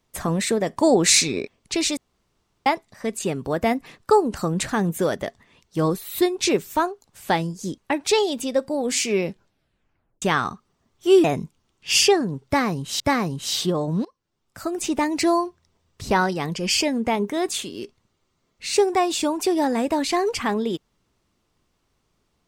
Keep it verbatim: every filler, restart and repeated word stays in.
丛书的故事，这是丹和简伯丹共同创作的，由孙志芳翻译。而这一集的故事叫遇见圣诞蛋熊。空气当中飘扬着圣诞歌曲，圣诞熊就要来到商场里。